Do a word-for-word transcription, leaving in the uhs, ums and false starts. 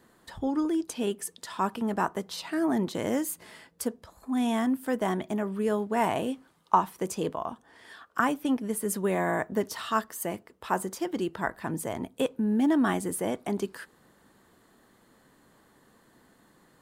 totally takes talking about the challenges to plan for them in a real way off the table. I think this is where the toxic positivity part comes in. It minimizes it and decreases